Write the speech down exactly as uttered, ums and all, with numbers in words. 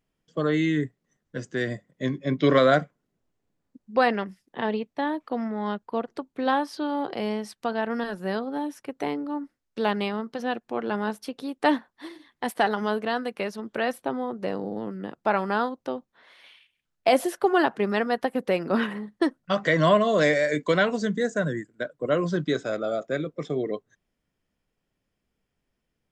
por ahí, este, en en tu radar? Bueno, ahorita como a corto plazo es pagar unas deudas que tengo. Planeo empezar por la más chiquita hasta la más grande, que es un préstamo de un para un auto. Esa es como la primer meta que tengo. Ok, no, no, eh, con algo se empieza, David, con algo se empieza, la verdad, tenlo por seguro.